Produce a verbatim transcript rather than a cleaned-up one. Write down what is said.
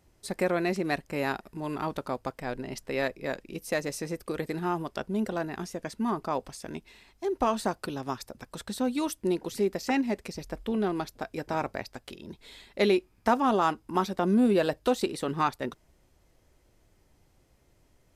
Sä kerroin esimerkkejä mun autokauppakäynneistä ja, ja itse asiassa sitten kun yritin hahmottaa, että minkälainen asiakas mä oon kaupassa, niin enpä osaa kyllä vastata, koska se on just niin kuin siitä sen hetkisestä tunnelmasta ja tarpeesta kiinni. Eli tavallaan mä asetan myyjälle tosi ison haasteen.